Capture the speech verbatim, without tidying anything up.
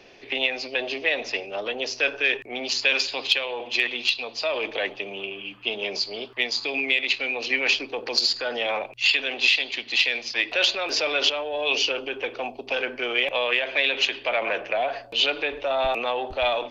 pieniędzy będzie więcej, no ale niestety ministerstwo chciało obdzielić no, cały kraj tymi pieniędzmi, więc tu mieliśmy możliwość tylko pozyskania siedemdziesiąt tysięcy. Też nam zależało, żeby te komputery były o jak najlepszych parametrach, żeby ta nauka